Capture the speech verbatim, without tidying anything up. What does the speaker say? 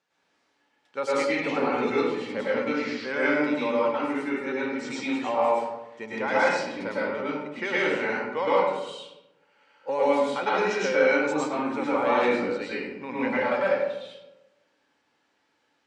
Das geht doch an wirklichen Tempel, die Stellen, die dort angeführt werden, beziehen auf den geistlichen Tempel, die Kirche Gottes. Und alle diese Stellen muss man in dieser Weise sehen. Nun, wer hat recht?